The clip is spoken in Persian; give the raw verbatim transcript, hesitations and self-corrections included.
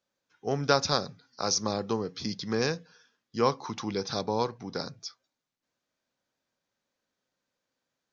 عمدتاً از مردم پیگمه یا کوتوله تبار بودند.